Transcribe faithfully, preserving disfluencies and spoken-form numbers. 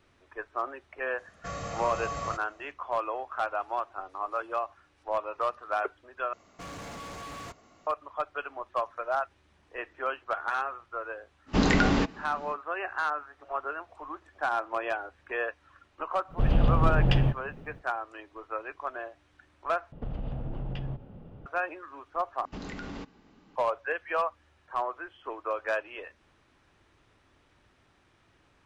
کسانی که وارد کننده کالا و خدمات هن، حالا یا واردات رسمی دارن، میخواد بره مسافرت، احتیاج به ارز داره. تقاضای ارزی که ما داریم خروج سرمایه است که میخواد پولشو ببره کشوری که سرمایه گذاری کنه و در این روزها کاذب یا تقاضای سوداگریه.